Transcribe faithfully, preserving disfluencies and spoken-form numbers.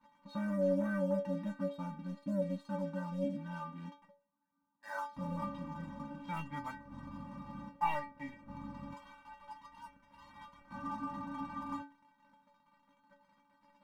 So we're with a different side, but they still just settled down even now, dude. Yeah. So not too bad. Sounds good, buddy. Alright, peace.